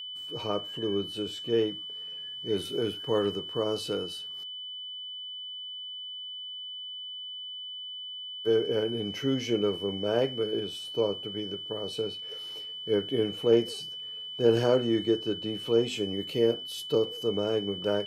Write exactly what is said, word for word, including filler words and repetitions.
hot fluids escape is, is part of the process. An intrusion of a magma is thought to be the process. It inflates. Then how do you get the deflation? You can't stuff the magma back